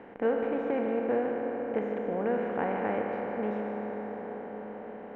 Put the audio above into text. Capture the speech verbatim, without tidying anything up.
Wirkliche Liebe ist ohne Freiheit nichts.